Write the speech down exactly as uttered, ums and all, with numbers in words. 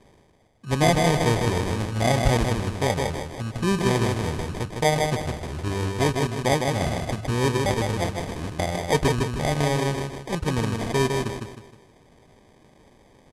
The National Association of Nonpartisan Reformers includes organizations of fact-checkers who are working right now to create legislation, open the primary, implementing